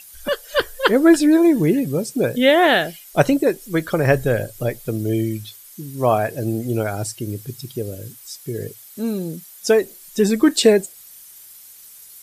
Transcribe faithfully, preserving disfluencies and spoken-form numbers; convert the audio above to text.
It was really weird, wasn't it? Yeah. I think that we kind of had the like the mood right, and you know, asking a particular spirit. Mm. So there's a good chance